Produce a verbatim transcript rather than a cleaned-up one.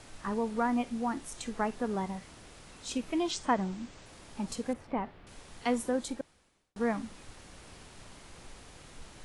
I will run at once to write the letter." She finished suddenly, and took a step, as though to go to the room.